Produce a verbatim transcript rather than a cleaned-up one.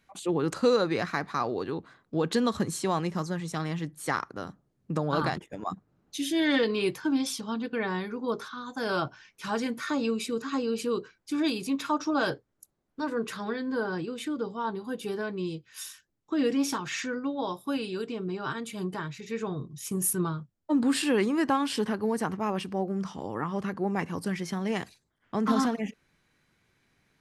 当时我就特别害怕，我就我真的很希望那条钻石项链是假的，你懂我的啊，感觉吗？就是你特别喜欢这个人，如果他的条件太优秀，太优秀，就是已经超出了那种常人的优秀的话，你会觉得你会有点小失落，会有点没有安全感，是这种心思吗？嗯，不是，因为当时他跟我讲他爸爸是包工头，然后他给我买条钻石项链，然后那条项啊，链是